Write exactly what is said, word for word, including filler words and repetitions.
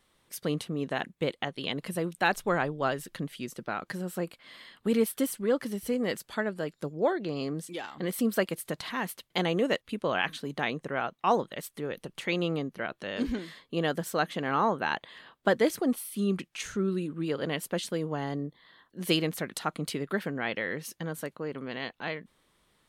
explain to me that bit at the end, because I that's where I was confused about, because I was like, wait, is this real? Because it's saying that it's part of like the war games, yeah, and it seems like it's the test. And I knew that people are actually dying throughout all of this, through it, the training and throughout the mm-hmm. you know, the selection and all of that. But this one seemed truly real, and especially when Xaden started talking to the Griffin Riders, and I was like, wait a minute, I